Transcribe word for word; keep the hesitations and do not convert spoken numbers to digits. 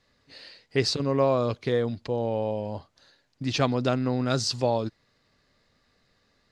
e sono loro che un po', diciamo, danno una svolta.